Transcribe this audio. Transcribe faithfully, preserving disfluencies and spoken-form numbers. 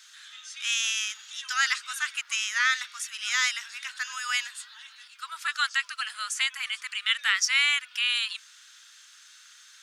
eh, y todas las cosas que te dan, las posibilidades, las becas están muy buenas. ¿Y cómo fue el contacto con los docentes en este primer taller? ¿Qué